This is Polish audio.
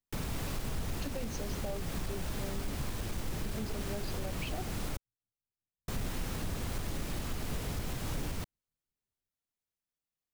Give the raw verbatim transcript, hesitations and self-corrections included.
Czekaj, co stało tutaj, to zrobiło się lepsze.